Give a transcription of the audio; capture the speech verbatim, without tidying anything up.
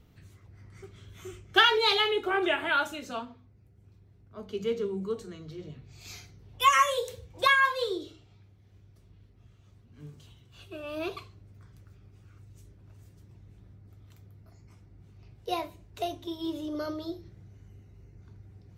Come here, let me comb your hair also. Okay, J J will go to Nigeria. Daddy, Daddy. Okay. Yes, take it easy, mommy.